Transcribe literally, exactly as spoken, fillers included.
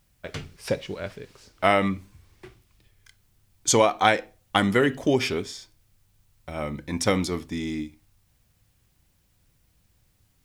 like sexual ethics? Um, so I, I I'm very cautious um, in terms of the